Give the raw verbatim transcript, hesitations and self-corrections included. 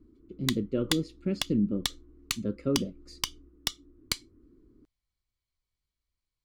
in the Douglas Preston book, The Codex.